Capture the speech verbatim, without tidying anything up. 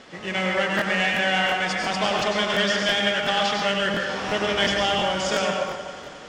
You know, right from the end there, my, my spot was open at the racing end under caution, whatever, whatever the next lap was. So